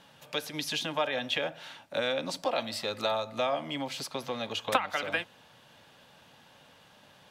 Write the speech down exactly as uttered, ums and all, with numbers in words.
W pesymistycznym wariancie no spora misja dla, dla mimo wszystko zdolnego szkoleniowca. Tak, ale wydaje